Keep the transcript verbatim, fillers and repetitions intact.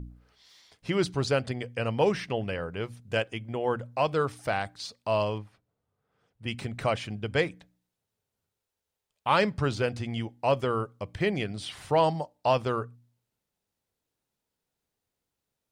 He was presenting an emotional narrative that ignored other facts of the concussion debate. I'm presenting you other opinions from other